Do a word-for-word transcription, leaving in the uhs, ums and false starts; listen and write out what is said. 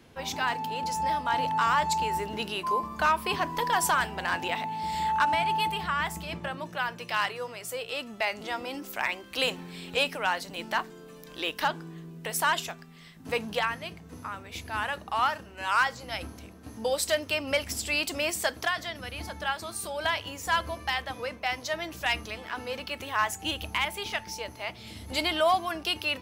आविष्कार किए जिसने हमारी आज की जिंदगी को काफी हद तक आसान बना दिया है। अमेरिकी इतिहास के प्रमुख क्रांतिकारियों में से एक बेंजामिन फ्रैंकलिन एक राजनेता, लेखक, प्रशासक, वैज्ञानिक, आविष्कारक और राजनयिक थे। बोस्टन के मिल्क स्ट्रीट में सत्रह जनवरी सत्रह सौ सोलह ईसा को पैदा हुए बेंजामिन फ्रैंकलिन अमेरिकी इतिहास की एक ऐसी शख्सियत है जिन्हें लोग उनके कीर्ति